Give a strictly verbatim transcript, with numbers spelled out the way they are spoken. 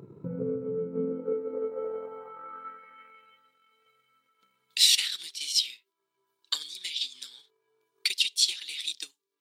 Ferme tes yeux en imaginant que tu tires les rideaux